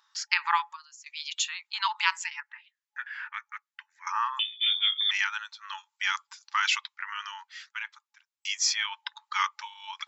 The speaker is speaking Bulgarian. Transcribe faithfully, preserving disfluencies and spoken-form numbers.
от Европа да се види, че и на обяд се яде. А, а това яденето на обяд, това е, защото примерно някаква традиция от когато, да